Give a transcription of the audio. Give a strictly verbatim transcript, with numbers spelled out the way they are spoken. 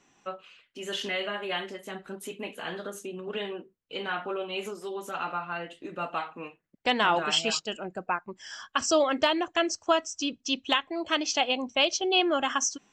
Diese Schnellvariante ist ja im Prinzip nichts anderes wie Nudeln in einer Bolognese-Soße, aber halt überbacken. Von Genau, daher. geschichtet und gebacken. Ach so, und dann noch ganz kurz, die, die Platten, kann ich da irgendwelche nehmen oder hast du